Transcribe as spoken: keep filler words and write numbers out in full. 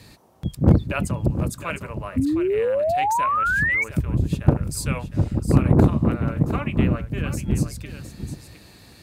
That's a that's quite that's a bit of light, and it takes that much to really fill in the shadows. So on a, on a cloudy day like this, this is good.